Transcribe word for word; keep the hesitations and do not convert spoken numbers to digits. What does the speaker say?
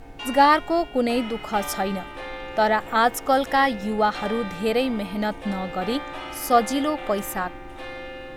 रोजगारको कुनै दुःख छैन, तर आजकलका युवाहरू धेरै मेहनत नगरी सजिलो पैसा